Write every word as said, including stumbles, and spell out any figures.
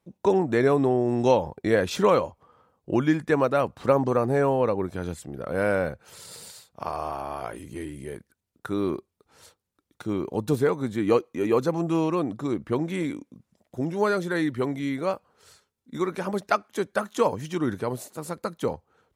꾹 내려놓은 거, 예, 싫어요. 올릴 때마다 불안불안해요. 라고 이렇게 하셨습니다. 예. 아, 이게, 이게, 그, 그, 어떠세요? 그, 이제, 여, 여자분들은 그 변기, 공중화장실의 이 변기가, 이거 이렇게 한 번씩 닦죠, 닦죠? 휴지로 이렇게 한 번씩 싹싹 닦죠?